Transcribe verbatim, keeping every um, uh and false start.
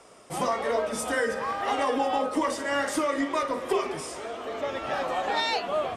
Before I get off the stage, I got one more question to ask all you motherfuckers. Hey.